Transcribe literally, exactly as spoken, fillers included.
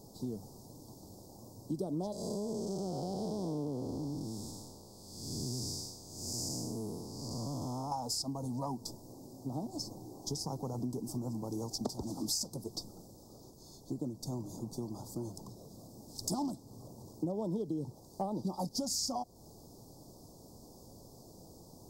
Here. You got Matt. Ah, somebody wrote. Nice. Just like what I've been getting from everybody else in town, and I'm sick of it. You're gonna tell me who killed my friend. Tell me. No one here did. Honest. No, I just saw.